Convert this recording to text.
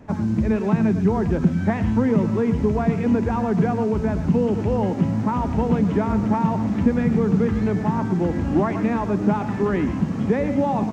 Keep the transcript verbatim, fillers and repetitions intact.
In Atlanta, Georgia, Pat Friels leads the way in the Dollar Devil with that full pull. Powell pulling John Powell, Tim Engler's Mission Impossible. Right now, the top three. Dave Walsh.